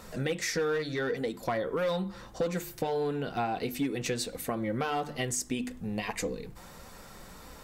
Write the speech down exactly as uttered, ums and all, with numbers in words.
Make sure you're in a quiet room. Hold your phone uh, a few inches from your mouth and speak naturally.